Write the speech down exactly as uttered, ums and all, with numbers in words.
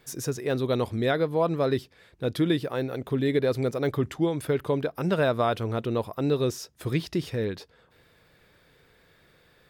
Es ist das eher sogar noch mehr geworden, weil ich natürlich ein, ein Kollege, der aus einem ganz anderen Kulturumfeld kommt, der andere Erwartungen hat und auch anderes für richtig hält.